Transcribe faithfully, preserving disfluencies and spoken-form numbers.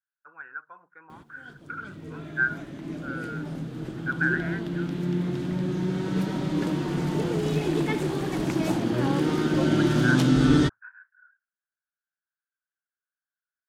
Ở ngoài này nó có một cái món rất là rất là lẻ.